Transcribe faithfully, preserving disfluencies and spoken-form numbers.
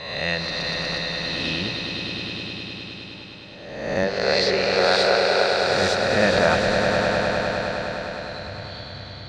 and E and I see and